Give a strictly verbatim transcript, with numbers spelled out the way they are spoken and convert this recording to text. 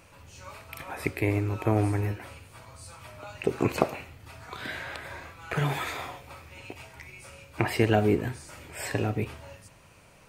Así que nos vemos mañana. Estoy cansado. Pero así es la vida. Se la vi.